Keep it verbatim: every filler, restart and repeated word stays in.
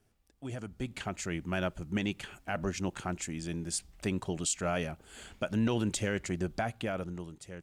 we have a big country made up of many Aboriginal countries in this thing called Australia. But the Northern Territory, the backyard of the Northern Territory,